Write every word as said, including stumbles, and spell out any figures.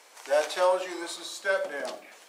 That tells you this is step down.